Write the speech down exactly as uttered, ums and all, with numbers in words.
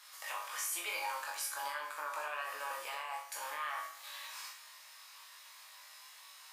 Però è possibile che non capisco neanche una parola del loro dialetto, non è?